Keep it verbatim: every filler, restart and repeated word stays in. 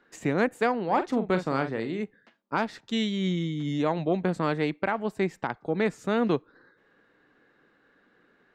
Seantes é um ótimo personagem aí. Acho que é um bom personagem aí pra você estar começando.